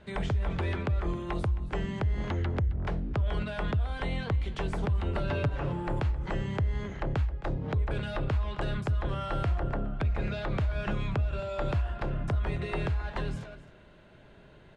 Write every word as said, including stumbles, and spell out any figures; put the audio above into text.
Champagne bottles, throwing that money like it just won the lotto. Keeping up all damn summer, making that bread and butter. Tell me, did I just